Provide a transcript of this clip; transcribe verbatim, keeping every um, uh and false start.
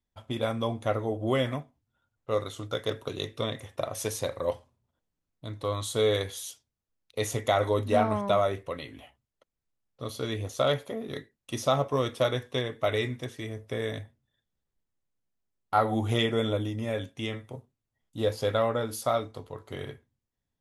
aspirando a un cargo bueno, pero resulta que el proyecto en el que estaba se cerró. Entonces, ese cargo ya no No, estaba disponible. Entonces dije, ¿sabes qué? Yo quizás aprovechar este paréntesis, este agujero en la línea del tiempo y hacer ahora el salto, porque